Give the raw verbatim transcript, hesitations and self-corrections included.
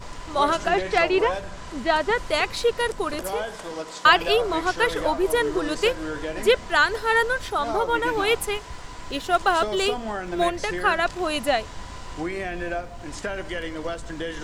মহাকাশচারীরা যা যা ত্যাগ স্বীকার করেছে আর এই মহাকাশ অভিযানগুলোতে যে প্রাণ হারানোর সম্ভাবনা হয়েছে, এসব ভাবলে মনটা খারাপ হয়ে যায়।